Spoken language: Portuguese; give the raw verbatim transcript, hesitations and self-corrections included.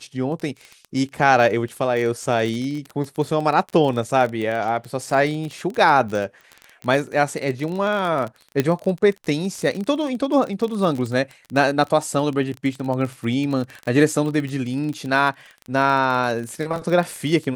de ontem. E, cara, eu vou te falar, eu saí como se fosse uma maratona, sabe? A, a pessoa sai enxugada. Mas é, assim, é de uma é de uma competência em, todo, em, todo, em todos os ângulos, né? Na, na atuação do Brad Pitt, do Morgan Freeman, na direção do David Lynch, na, na cinematografia, que